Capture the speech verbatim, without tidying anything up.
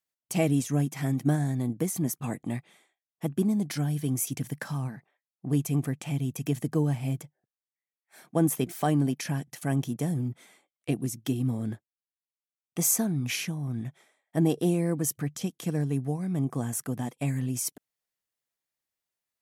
Terry's right-hand man and business partner had been in the driving seat of the car, waiting for Terry to give the go-ahead. Once they'd finally tracked Frankie down, it was game on. The sun shone, and the air was particularly warm in Glasgow that early spring.